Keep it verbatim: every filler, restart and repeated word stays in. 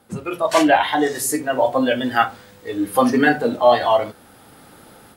اذا قدرت اطلع احلل السيجنال واطلع منها الفاندمنتال اي ار